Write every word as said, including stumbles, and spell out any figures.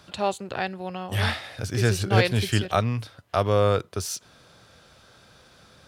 tausend Einwohner, oder? Ja, das ist jetzt hört nicht viel an, aber das